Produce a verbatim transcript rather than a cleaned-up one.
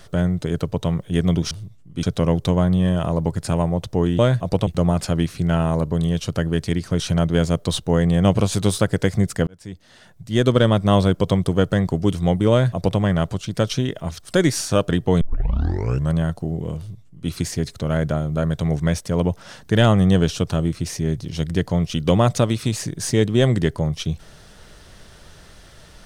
Je to potom jednoduchšie vyššie to routovanie, alebo keď sa vám odpojí a potom domáca Wi-Fi alebo niečo, tak viete rýchlejšie nadviazať to spojenie. No proste to sú také technické veci. Je dobré mať naozaj potom tú vé pé enku buď v mobile a potom aj na počítači a vtedy sa pripojím na nejakú Wi-Fi sieť, ktorá je, dajme tomu, v meste, lebo ty reálne nevieš, čo tá Wi-Fi sieť, že kde končí. Domáca Wi-Fi sieť viem, kde končí.